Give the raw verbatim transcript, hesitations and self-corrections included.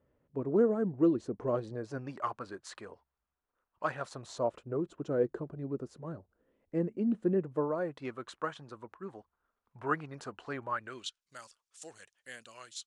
But where I'm really surprised is in the opposite skill. I have some soft notes which I accompany with a smile, an infinite variety of expressions of approval, bringing into play my nose, mouth, forehead, and eyes.